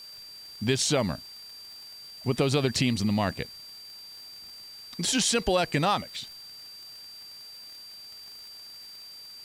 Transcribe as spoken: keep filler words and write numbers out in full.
this summer with those other teams in the market. It's just simple economics.